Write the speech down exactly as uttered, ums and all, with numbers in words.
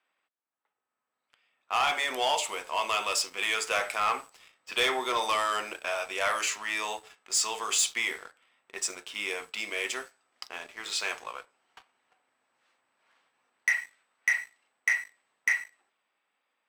Hi, I'm Ian Walsh with online lesson videos dot com. Today we're going to learn uh, the Irish reel, the Silver Spear. It's in the key of D major, and here's a sample of it.